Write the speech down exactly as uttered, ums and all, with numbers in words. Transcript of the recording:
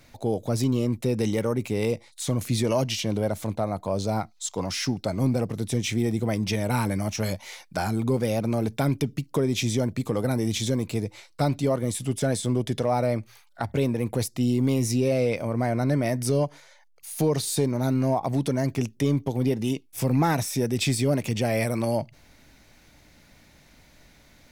quasi niente degli errori che sono fisiologici nel dover affrontare una cosa sconosciuta, non della protezione civile, dico, ma in generale, no? Cioè dal governo, le tante piccole decisioni, piccole o grandi decisioni che tanti organi istituzionali si sono dovuti trovare a prendere in questi mesi e ormai un anno e mezzo, forse non hanno avuto neanche il tempo, come dire, di formarsi a decisione, che già erano